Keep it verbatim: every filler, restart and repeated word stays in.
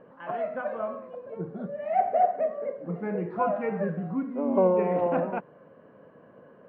Avec sa femme. Vous faites des croquettes, des bigoudis. Oh.